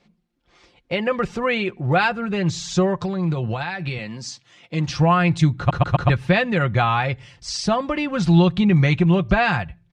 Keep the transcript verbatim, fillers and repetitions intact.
And number three, rather than circling the wagons and trying to defend their guy, somebody was looking to make him look bad.